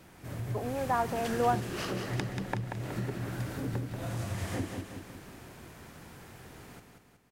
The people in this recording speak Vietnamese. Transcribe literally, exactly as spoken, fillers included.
Cũng như giao cho em luôn.